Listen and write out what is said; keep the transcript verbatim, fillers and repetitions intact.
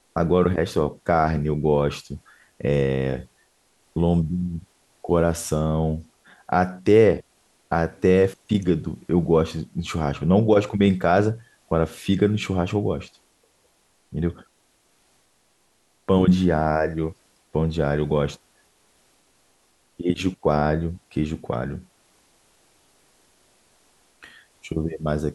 Agora o resto, ó, carne eu gosto, é, lombinho, coração, até, até fígado eu gosto de churrasco. Eu não gosto de comer em casa, agora fígado no churrasco eu gosto. Entendeu? Pão de alho, pão de alho eu gosto. Queijo coalho, queijo coalho. Deixa eu ver mais